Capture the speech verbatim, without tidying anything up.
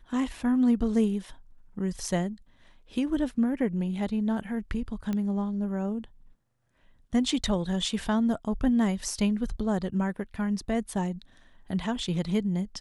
"I firmly believe," Ruth said, "he would have murdered me had he not heard people coming along the road." Then she told how she found the open knife stained with blood at Margaret Carne's bedside, and how she had hidden it.